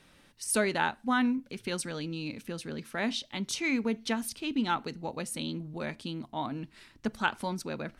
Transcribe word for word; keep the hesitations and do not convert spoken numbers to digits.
so that one, it feels really new, it feels really fresh. And two, we're just keeping up with what we're seeing working on the platforms where we're